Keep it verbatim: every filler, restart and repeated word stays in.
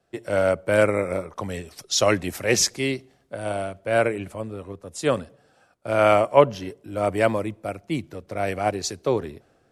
eh, per, come soldi freschi eh, per il fondo di rotazione. Eh, oggi lo abbiamo ripartito tra i vari settori.